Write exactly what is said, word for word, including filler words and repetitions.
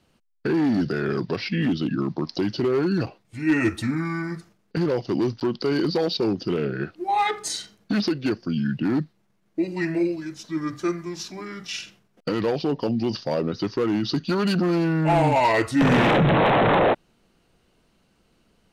Hey there, Bushy, is it your birthday today? Yeah, dude. Adolf Hitler's birthday is also today. What? Here's a gift for you, dude. Holy moly, it's the Nintendo Switch. And it also comes with Five Nights at Freddy's security breach. Aw, dude.